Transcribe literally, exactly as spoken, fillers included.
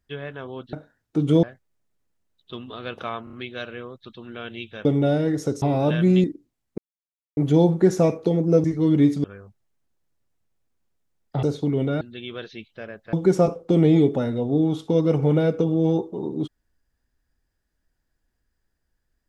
जो है ना वो तो जो है, तुम अगर काम भी कर रहे हो तो तुम लर्न ही कर करना है सक्सेस, हाँ अभी लर्निंग जॉब के साथ तो मतलब किसी को भी रीच कर रहे हो। सक्सेसफुल होना है। जिंदगी भर सीखता रहता है। जॉब के साथ तो नहीं हो पाएगा वो, उसको अगर होना है तो वो